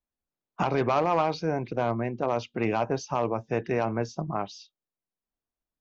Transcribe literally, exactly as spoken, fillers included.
Arribà a la base d'entrenament de les brigades a Albacete al mes de març.